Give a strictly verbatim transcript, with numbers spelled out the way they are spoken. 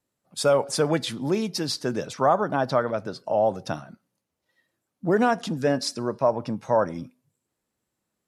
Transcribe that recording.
So, so which leads us to this. Robert and I talk about this all the time. We're not convinced the Republican Party